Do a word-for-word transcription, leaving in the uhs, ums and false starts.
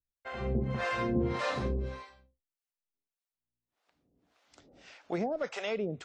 We have a Canadian